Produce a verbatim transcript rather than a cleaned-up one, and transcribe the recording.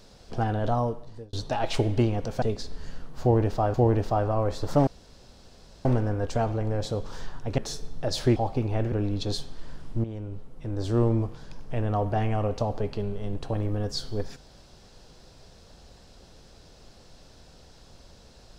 plan it out. There's the actual being at the festival takes four to five, four to five hours to film, and then the traveling there. So I get as free talking head, really just me in, in this room, and then I'll bang out a topic in, in twenty minutes with